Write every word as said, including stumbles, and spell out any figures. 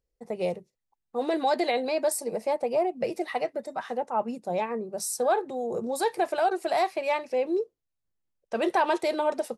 تجارب. هما المواد العلمية بس اللي بيبقى فيها تجارب، بقية الحاجات بتبقى حاجات عبيطة يعني، بس برضه مذاكرة في الأول وفي الآخر يعني، فاهمني؟ طب أنت عملت إيه النهاردة في